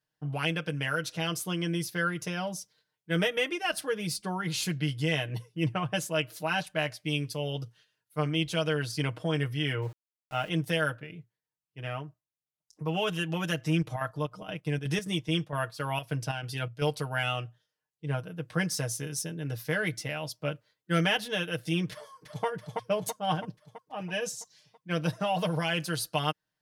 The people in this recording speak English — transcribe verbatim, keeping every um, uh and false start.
wind up in marriage counseling in these fairy tales. You know, may, maybe that's where these stories should begin, you know, as like flashbacks being told from each other's, you know, point of view uh, in therapy, you know. But what would the, what would that theme park look like? You know, the Disney theme parks are oftentimes, you know, built around, you know, the, the princesses and, and the fairy tales. But, you know, imagine a, a theme park built on on this. You know, the, all the rides are sponsored